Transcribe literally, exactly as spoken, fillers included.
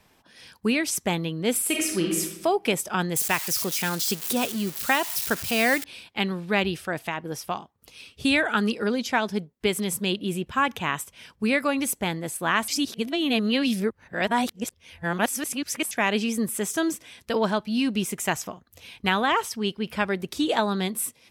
We are spending this six weeks focused on this back-to-school challenge to get you prepped, prepared, and ready for a fabulous fall. Here on the Early Childhood Business Made Easy podcast, we are going to spend this last strategies and systems that will help you be successful. Now, last week, we covered the key elements